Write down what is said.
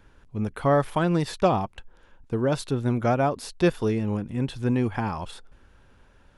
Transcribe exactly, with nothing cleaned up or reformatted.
When the car finally stopped, the rest of them got out stiffly and went into the new house.